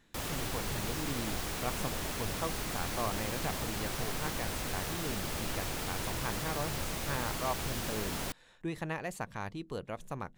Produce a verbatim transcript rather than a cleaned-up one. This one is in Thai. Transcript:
มงคลธัญบุรีรับสมัครคนเข้าศึกษาต่อในระดับปริญญาโทภาคการศึกษาที่หนึ่งปีการศึกษาสองพันห้าร้อยหกสิบห้ารอบเพิ่มเติมโดยคณะและสาขาที่เปิดรับสมัคร